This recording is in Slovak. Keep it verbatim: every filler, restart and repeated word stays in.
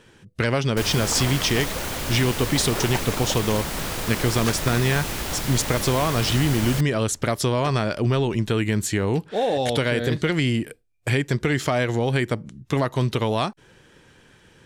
Prevažná väčšina cé véčiek, životopisov, čo niekto pošle do nejakého zamestnania, nespracovala na živými ľuďmi, ale spracovala na umelou inteligenciou, oh, ktorá okay. je ten prvý, hej, ten prvý firewall, hej, tá prvá kontrola.